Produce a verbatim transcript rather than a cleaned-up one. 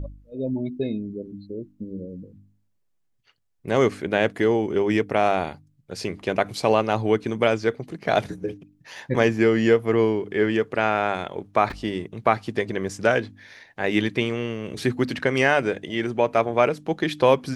Pega muito ainda, não sei assim, né? Não, eu, na época eu, eu ia pra. Assim, porque andar com celular na rua aqui no Brasil é complicado, né? Mas eu ia pro, eu ia para o parque, um parque que tem aqui na minha cidade. Aí ele tem um, um circuito de caminhada e eles botavam várias Pokéstops